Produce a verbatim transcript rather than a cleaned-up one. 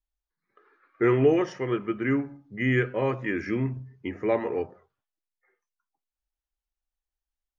In loads fan it bedriuw gie âldjiersjûn yn flammen op.